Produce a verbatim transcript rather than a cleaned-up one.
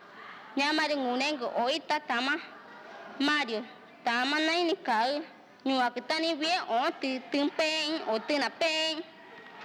Ñamaringurengu oita tama Mario tama naini kau ñuakitani vie o ti timpen o tina pen